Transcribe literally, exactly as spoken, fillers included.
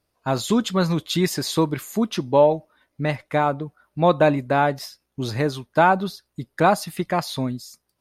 As últimas notícias sobre futebol, mercado, modalidades, os resultados e classificações.